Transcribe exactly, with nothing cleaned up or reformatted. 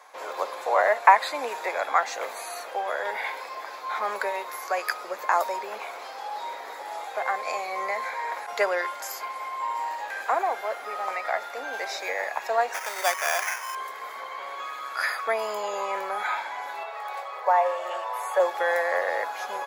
Look for. I actually need to go to Marshall's or Home Goods, like without baby. But I'm in Dillard's. I don't know what we're gonna make our theme this year. I feel like it's gonna be like a cream, white, silver, pink